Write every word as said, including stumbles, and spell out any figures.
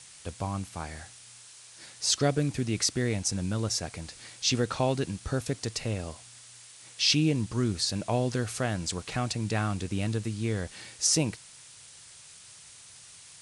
a bonfire. Scrubbing through the experience in a millisecond, she recalled it in perfect detail. She and Bruce and all their friends were counting down to the end of the year, synced